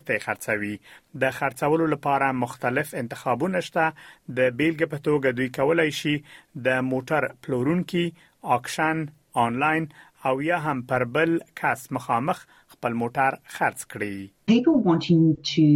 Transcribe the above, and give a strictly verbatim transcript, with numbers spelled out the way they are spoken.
خرڅوي. د خرڅولو لپاره مختلف انتخابونه شته. د بیلګې په توګه دوی کولای شي د موټر پلورونکي، اکشن، آنلاین او یا هم پر بل کس مخامخ خپل موټر خرڅ کړي. People wanting to